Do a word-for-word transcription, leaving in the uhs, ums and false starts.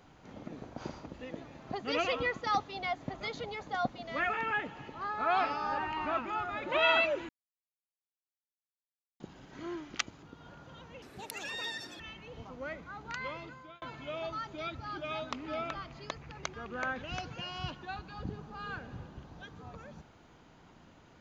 Position no, no. yourself, Ines. Position yourself, Ines. Wait, wait, wait. Oh. Oh. Go, go, Mike. Wait. Closer, closer, closer. She was coming. Go, Black. Go, go too far.